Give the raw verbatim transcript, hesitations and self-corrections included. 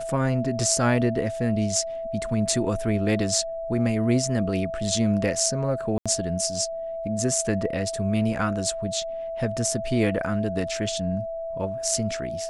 find decided affinities between two or three letters, we may reasonably presume that similar coincidences existed as to many others which have disappeared under the attrition of centuries.